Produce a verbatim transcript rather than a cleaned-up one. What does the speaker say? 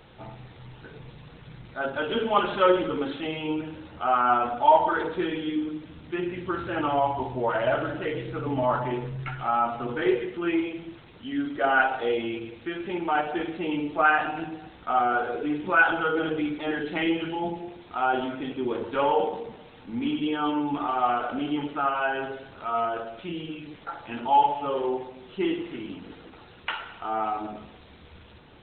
I, I just want to show you the machine. Uh, offer it to you fifty percent off before I ever take it to the market. Uh, so basically, you've got a fifteen by fifteen platen. Uh, these platens are going to be interchangeable. Uh, you can do adult, medium, uh, medium size uh, tees, and also kid tees. Um,